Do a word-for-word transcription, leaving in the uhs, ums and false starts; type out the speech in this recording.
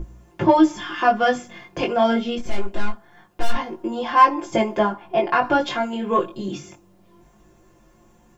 Post Harvest Technology Centre, Bayanihan Centre and Upper Changi Road East.